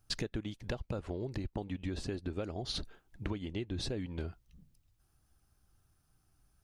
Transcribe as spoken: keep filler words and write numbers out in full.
catholique d'Arpavon dépend du diocèse de Valence, doyenné de Sahune.